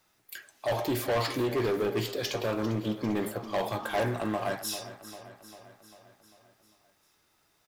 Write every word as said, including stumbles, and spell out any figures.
Auch die Vorschläge der Berichterstatterin bieten dem Verbraucher keinen Anreiz.